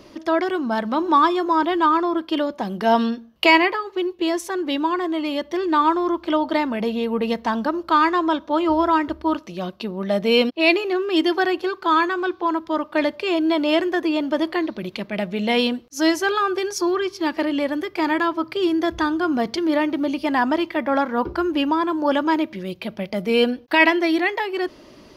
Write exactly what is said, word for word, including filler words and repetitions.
தொடரும் மர்மம், மாயமான நானூறு கிலோ தங்கம். கனடாவின் பியர்சன் விமான நிலையத்தில் நானூறு கிலோகிராம் எடையுடைய தங்கம் காணாமல் போய் ஓராண்டு பூர்த்தியாக்கியுள்ளது. எனினும் இதுவரையில் காணாமல் போன பொருட்களுக்கு என்ன நேர்ந்தது என்பது கண்டுபிடிக்கப்படவில்லை. சுவிட்சர்லாந்தின் சூரிச் நகரிலிருந்து கனடாவுக்கு இந்த தங்கம் மற்றும் இரண்டு மில்லியன் அமெரிக்க டாலர் ரொக்கம் விமானம் மூலம் அனுப்பி வைக்கப்பட்டது. கடந்த இரண்டாயிரத்தி